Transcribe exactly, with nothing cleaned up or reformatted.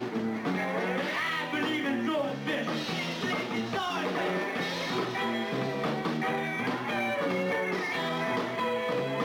I believe in goldfish.